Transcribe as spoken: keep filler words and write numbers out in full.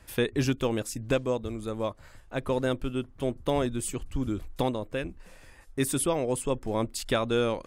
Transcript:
fait. Et je te remercie d'abord de nous avoir accordé un peu de ton temps et de surtout de temps d'antenne. Et ce soir, on reçoit pour un petit quart d'heure